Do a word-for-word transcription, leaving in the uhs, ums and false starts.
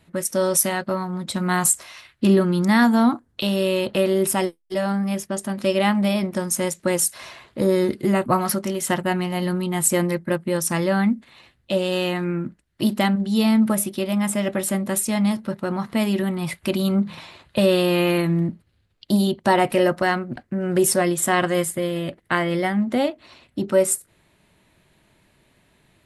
pues todo sea como mucho más iluminado. Eh, el salón es bastante grande, entonces pues el- la, vamos a utilizar también la iluminación del propio salón. Em, y también pues si quieren hacer presentaciones, pues podemos pedir un screen em, y para que lo puedan mm, visualizar desde adelante. Y pues